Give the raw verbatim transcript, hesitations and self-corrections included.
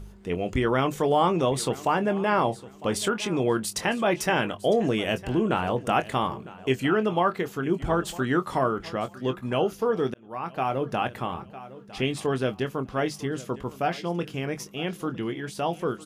They won't be around for long though, so find them now by searching the words ten by ten only at Blue Nile dot com. If you're in the market for new parts for your car or truck, look no further than rock auto dot com. Chain stores have different price tiers for professional mechanics and for do-it-yourselfers.